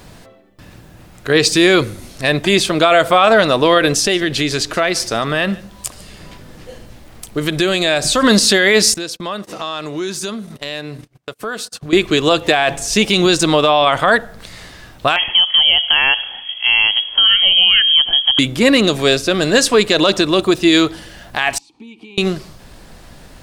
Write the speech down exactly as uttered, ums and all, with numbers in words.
Grace to you and peace from God our Father and the Lord and Savior Jesus Christ. Amen. We've been doing a sermon series this month on wisdom, and the first week we looked at seeking wisdom with all our heart. Last beginning of wisdom, and this week I'd like to look with you at speaking